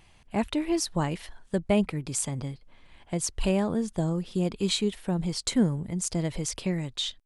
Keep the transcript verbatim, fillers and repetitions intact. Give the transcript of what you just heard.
After his wife, the banker descended, as pale as though he had issued from his tomb instead of his carriage.